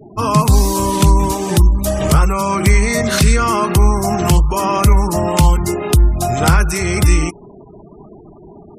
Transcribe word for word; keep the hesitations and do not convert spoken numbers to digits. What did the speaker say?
آهون منو این خیابون و بارون ندیدی